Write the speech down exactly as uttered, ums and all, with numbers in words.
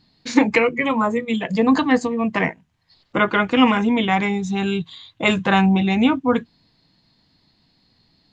Creo que lo más similar, yo nunca me subí a un tren, pero creo que lo más similar es el, el Transmilenio, porque